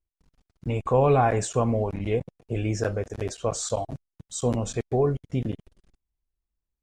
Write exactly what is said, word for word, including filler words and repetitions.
Nicola e sua moglie, Elisabeth de Soissons, sono sepolti lì.